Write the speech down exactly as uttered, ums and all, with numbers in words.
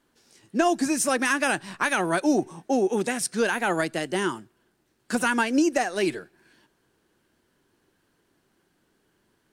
No, because it's like, man, I gotta, I gotta write, ooh, ooh, ooh, that's good. I gotta write that down. Because I might need that later.